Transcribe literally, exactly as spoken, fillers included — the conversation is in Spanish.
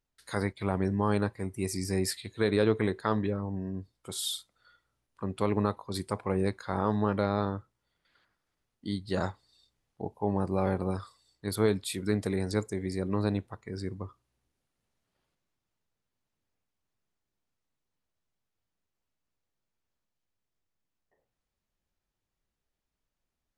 casi que la misma vaina que el dieciséis, que creería yo que le cambia, un, pues pronto alguna cosita por ahí de cámara y ya, poco más la verdad. Eso del chip de inteligencia artificial no sé ni para qué sirva.